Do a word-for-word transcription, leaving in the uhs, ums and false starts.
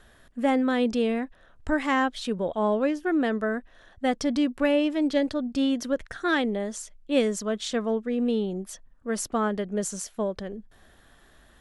Then, my dear, perhaps you will always remember that to do brave and gentle deeds with kindness is what chivalry means," responded Missus Fulton.